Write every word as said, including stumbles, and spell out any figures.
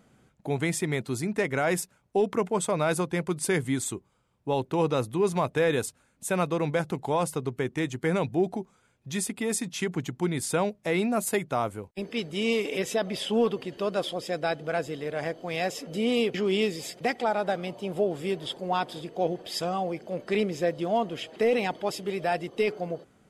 com vencimentos integrais ou proporcionais ao tempo de serviço. O autor das duas matérias, senador Humberto Costa, do P T de Pernambuco, disse que esse tipo de punição é inaceitável. Impedir esse absurdo que toda a sociedade brasileira reconhece de juízes declaradamente envolvidos com atos de corrupção e com crimes hediondos terem a possibilidade de ter como